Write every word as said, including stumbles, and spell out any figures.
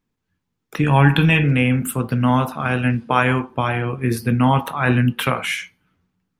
The alternate name for the North Island pio-pio is the North Island thrush.